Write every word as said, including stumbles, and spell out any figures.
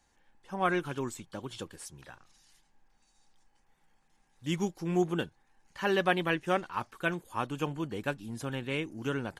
평화를 가져올 수 있다고 지적했습니다. 미국 국무부는 탈레반이 발표한 아프간 과도정부 내각 인선에 대해 우려를 나타냈습니다.